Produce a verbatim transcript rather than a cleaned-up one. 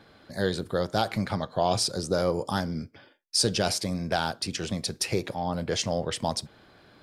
areas of growth, that can come across as though I'm suggesting that teachers need to take on additional responsibility.